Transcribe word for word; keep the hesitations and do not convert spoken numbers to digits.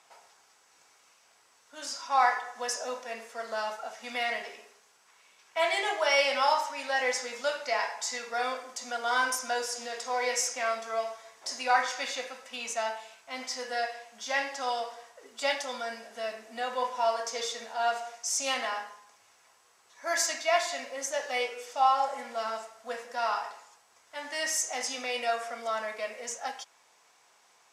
whose heart was open for love of humanity. And in a way, in all three letters we've looked at, to, Rome, to Milan's most notorious scoundrel, to the Archbishop of Pisa, and to the gentle gentleman, the noble politician of Siena, her suggestion is that they fall in love with God. And this, as you may know from Lonergan, is a